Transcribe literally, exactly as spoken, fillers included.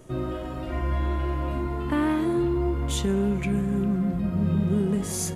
And children listen.